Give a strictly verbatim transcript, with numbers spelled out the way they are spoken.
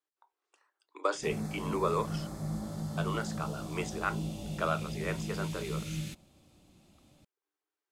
Va ser innovadors en una escala més gran que les residències anteriors.